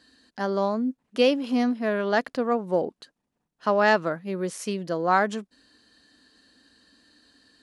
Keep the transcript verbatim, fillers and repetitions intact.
alone gave him her electoral vote. However, he received a large